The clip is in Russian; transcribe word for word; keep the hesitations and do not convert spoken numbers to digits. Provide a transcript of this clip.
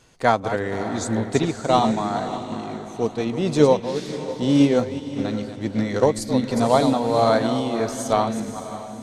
кадры изнутри храма, и фото и видео, и на них видны родственники Навального и сам